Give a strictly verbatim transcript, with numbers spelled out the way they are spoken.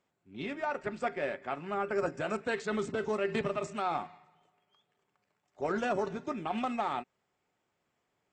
ನೀವ್ಯಾರು ಕ್ಷಮಿಸಕ್ಕೆ? ಕರ್ನಾಟಕದ ಜನತೆ ಕ್ಷಮಿಸಬೇಕು. ರೆಡ್ಡಿ ಬ್ರದರ್ಸ್ನ ಕೊಳ್ಳೆ ಹೊಡೆದಿತ್ತು ನಮ್ಮನ್ನ.